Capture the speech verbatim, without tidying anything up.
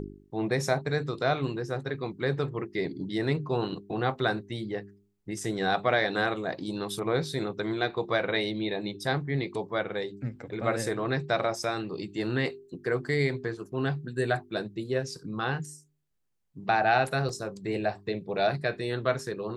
Un desastre total, un desastre completo porque vienen con una plantilla diseñada para ganarla y no solo eso, sino también la Copa del Rey. Y mira, ni Champions ni Copa del Rey. En El Copa de... Barcelona está arrasando y tiene, creo que empezó con una de las plantillas más baratas, o sea, de las temporadas que ha tenido el Barcelona